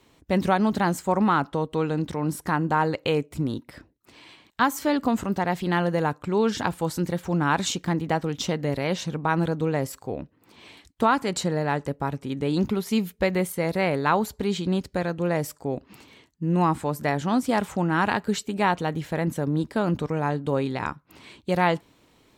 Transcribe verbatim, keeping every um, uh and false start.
pentru a nu transforma totul într-un scandal etnic. Astfel, confruntarea finală de la Cluj a fost între Funar și candidatul C D R, Șerban Rădulescu. Toate celelalte partide, inclusiv P D S R, l-au sprijinit pe Rădulescu. Nu a fost de ajuns, iar Funar a câștigat la diferență mică în turul al doilea. Era al